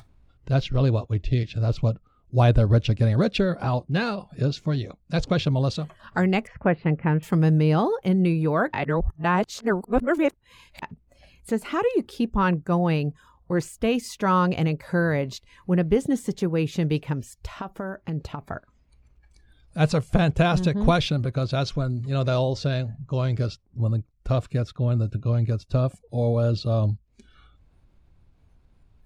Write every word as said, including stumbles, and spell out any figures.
That's really what we teach, and that's what Why the Rich Are Getting Richer out now is for you. Next question, Melissa. Our next question comes from Emil in New York. It says, how do you keep on going or stay strong and encouraged when a business situation becomes tougher and tougher? That's a fantastic mm-hmm. question, because that's when, you know, the old saying, going gets, when the tough gets going, that the going gets tough. Or as um,